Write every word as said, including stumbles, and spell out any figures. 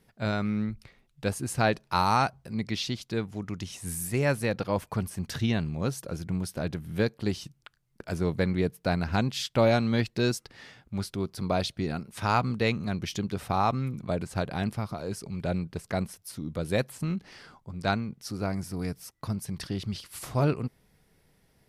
Ähm, das ist halt A, eine Geschichte, wo du dich sehr, sehr drauf konzentrieren musst. Also du musst halt wirklich, also wenn du jetzt deine Hand steuern möchtest, musst du zum Beispiel an Farben denken, an bestimmte Farben, weil das halt einfacher ist, um dann das Ganze zu übersetzen, um dann zu sagen, so jetzt konzentriere ich mich voll und